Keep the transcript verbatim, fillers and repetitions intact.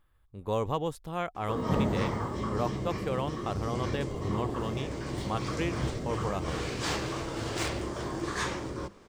গৰ্ভাৱস্থাৰ আৰম্ভণিতে ৰক্তক্ষৰণ সাধাৰণতে ভ্ৰূণৰ সলনি মাতৃৰ উৎসৰ পৰা হয়।